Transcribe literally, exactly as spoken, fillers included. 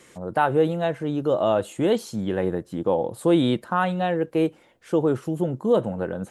呃，大学应该是一个呃学习类的机构，所以它应该是给社会输送各种的人才。